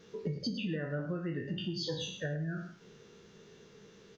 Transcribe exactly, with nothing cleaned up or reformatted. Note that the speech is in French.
est titulaire d'un brevet de technicien supérieur